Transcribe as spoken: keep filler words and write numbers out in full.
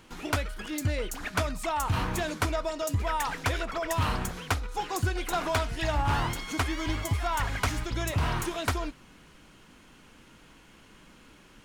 pour m'exprimer. Donne ça, tiens le coup n'abandonne pas et réponds-moi. Faut qu'on se nique la voix en criant. Je suis venu pour ça, juste gueuler sur un son.